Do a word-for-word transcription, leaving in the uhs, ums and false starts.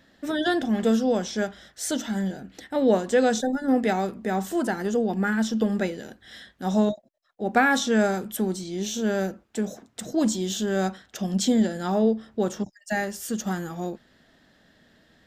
身份认同就是我是四川人，那我这个身份认同比较比较复杂，就是我妈是东北人，然后我爸是祖籍是就户户籍是重庆人，然后我出生在四川，然后